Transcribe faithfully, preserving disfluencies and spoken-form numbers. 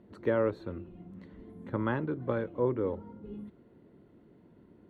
garrison, commanded by Odo.